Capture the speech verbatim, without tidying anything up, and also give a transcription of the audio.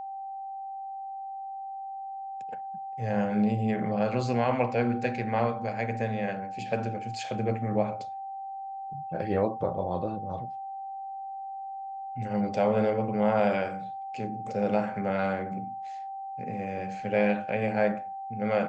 يعني مع الرز المعمر طيب بيتاكل معاه وجبة حاجة تانية، يعني مفيش حد، ما شفتش حد بياكله لوحده. هي وجبة على بعضها معروف. أنا متعود أنا باكل معاه كبدة، لحمة، آه، فراخ، أي حاجة، إنما